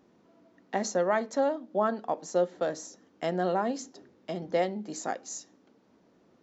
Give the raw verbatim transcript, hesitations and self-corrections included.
as a writer one observes first analyses and then decides